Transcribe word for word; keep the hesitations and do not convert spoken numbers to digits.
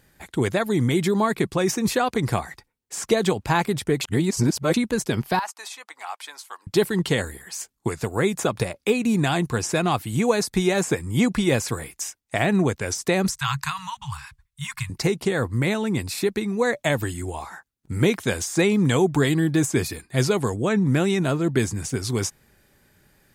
with every major marketplace and shopping cart. Schedule package pictures the cheapest and fastest shipping options from different carriers, with rates up to eighty-nine percent off U S P S and U P S rates. And with the Stamps dot com mobile app, you can take care of mailing and shipping wherever you are. Make the same no-brainer decision as over one million other businesses with